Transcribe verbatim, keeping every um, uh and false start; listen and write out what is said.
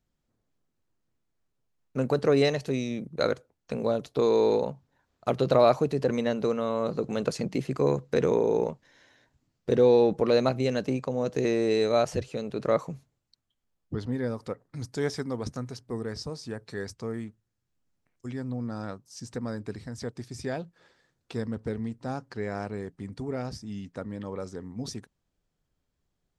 Me encuentro bien, estoy, a ver, tengo harto, harto trabajo y estoy terminando unos documentos científicos, pero, pero por lo demás bien. ¿A ti cómo te va, Sergio, en tu trabajo? Pues mire, doctor, estoy haciendo bastantes progresos ya que estoy puliendo un sistema de inteligencia artificial que me permita crear eh, pinturas y también obras de música.